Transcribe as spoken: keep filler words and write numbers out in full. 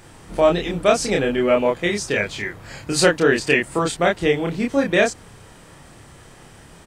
fun investing in a new M L K statue. The Secretary of State first met King when he played basketball